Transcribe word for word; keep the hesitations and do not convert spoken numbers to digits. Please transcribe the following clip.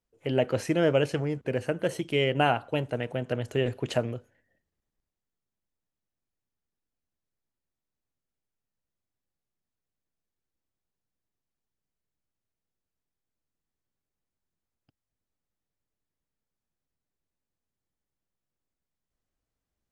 en la cocina me parece muy interesante, así que nada, cuéntame, cuéntame, estoy escuchando.